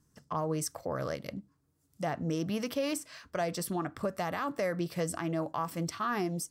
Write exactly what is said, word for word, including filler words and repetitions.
always correlated. That may be the case, but I just want to put that out there because I know oftentimes